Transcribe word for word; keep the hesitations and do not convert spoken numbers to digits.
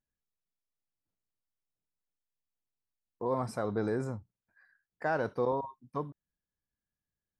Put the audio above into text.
Ô, Marcelo, beleza? Cara, eu tô, tô...